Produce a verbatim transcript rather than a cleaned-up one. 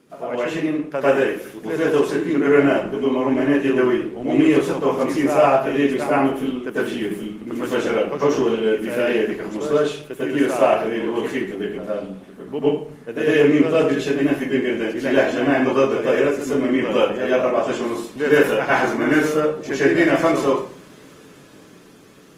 عشرين قذائف وثلاثة وستين جرانات برمانات يدوية ومئة وستة وخمسين ساعة تدريب يستعمل في التفجير في المنفجرات الحشوة الدفاعية هذيك خمسطاش تدبير الساعة هذيك هو الخيط هذيك نتاع البوب هذايا ميم ضاد اللي شديناه في بنغلاديش سلاح جماعي مضاد للطائرات تسمى ميم ضاد هي أربعة عشر ونص ثلاثة أحزمة ناسفة وشدينا خمسة